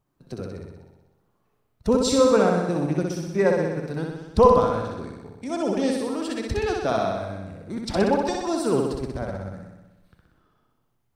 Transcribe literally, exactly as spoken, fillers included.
되고 더 취업을 하는데 우리가 준비해야 될 것들은 더 많아지고 있고 이거는 우리의 솔루션이 틀렸다. 잘못된 것을 어떻게 따라가냐.